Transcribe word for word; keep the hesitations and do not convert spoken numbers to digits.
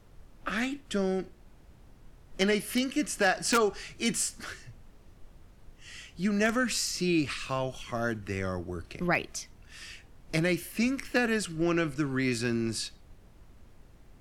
I don't... And I think it's that... So, it's... You never see how hard they are working. Right. And I think that is one of the reasons